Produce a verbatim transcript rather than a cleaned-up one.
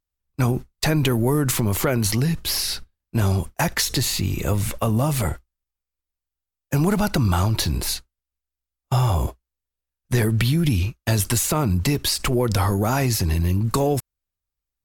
no tender word from a friend's lips, no ecstasy of a lover. And what about the mountains? Oh, their beauty as the sun dips toward the horizon and engulfs.